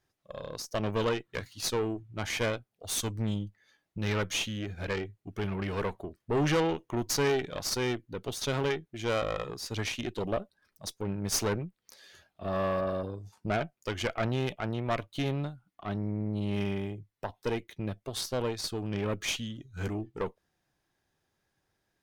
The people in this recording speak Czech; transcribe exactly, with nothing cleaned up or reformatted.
stanovili, jaký jsou naše osobní nejlepší hry uplynulého roku. Bohužel kluci asi nepostřehli, že se řeší i tohle, aspoň myslím. Uh, ne, takže ani, ani Martin, ani Patrik neposlali svou nejlepší hru roku.